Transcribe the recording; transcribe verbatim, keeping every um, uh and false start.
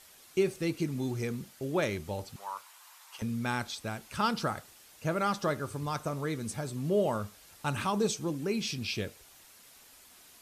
if they can woo him away. Baltimore can match that contract. Kevin Ostreicher from Locked On Ravens has more on how this relationship